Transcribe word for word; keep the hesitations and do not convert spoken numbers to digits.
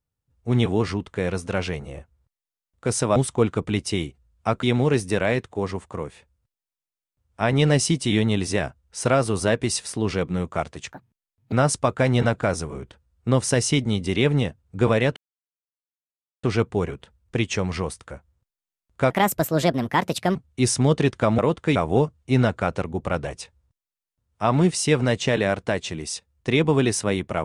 У него жуткое раздражение. Косовому сколько плетей, а к ему раздирает кожу в кровь. А не носить ее нельзя, сразу запись в служебную карточку. Нас пока не наказывают, но в соседней деревне, говорят, уже порют, причем жестко. Как раз по служебным карточкам. И смотрит, кому коротко кого и на каторгу продать. А мы все вначале артачились, требовали свои права.